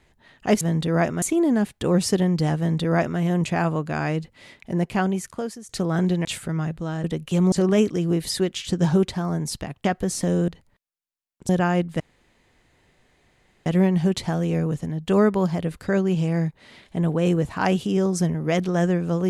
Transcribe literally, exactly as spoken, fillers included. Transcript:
I've been to write my, seen enough Dorset and Devon to write my own travel guide, and the counties closest to London for my blood, a Gimli. So lately we've switched to the Hotel Inspector episode that I'd veteran hotelier with an adorable head of curly hair and a way with high heels and a red leather valise.